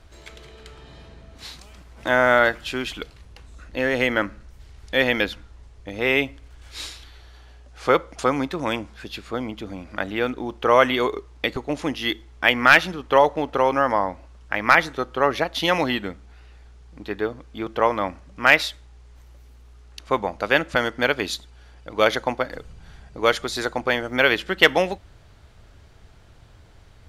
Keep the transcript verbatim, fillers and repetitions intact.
Uh, tschüss. Eu errei mesmo. Eu errei mesmo. Errei. Foi, foi muito ruim. Foi muito ruim. Ali eu, o troll... Eu, é que eu confundi a imagem do troll com o troll normal. A imagem do troll já tinha morrido. Entendeu? E o troll não. Mas... Foi bom. Tá vendo que foi a minha primeira vez. Eu gosto de acompanhar... Eu gosto que vocês acompanhem a primeira vez. Porque é bom...